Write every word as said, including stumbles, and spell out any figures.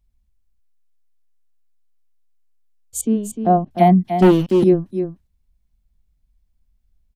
C O N D U